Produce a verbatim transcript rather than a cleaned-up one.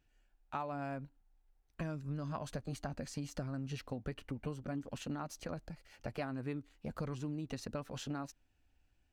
ale v mnoha ostatních státech si ji stále můžeš koupit tuto zbraň v osmnácti letech. Tak já nevím, jak rozumný ty jsi byl v osmnácti